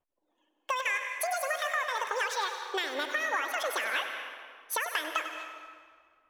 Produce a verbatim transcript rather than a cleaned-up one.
各位好，今天熊猫太后带来的童谣是奶奶夸我孝顺小儿。小板凳